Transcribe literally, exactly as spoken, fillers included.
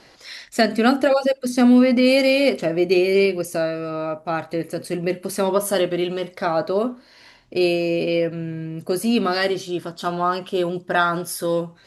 Senti, un'altra cosa che possiamo vedere, cioè vedere questa parte, nel senso il mer- possiamo passare per il mercato e mm, così magari ci facciamo anche un pranzo